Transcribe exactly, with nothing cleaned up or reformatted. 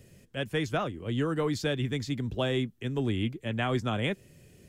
at face value. A year ago, he said he thinks he can play in the league, and now he's not answering.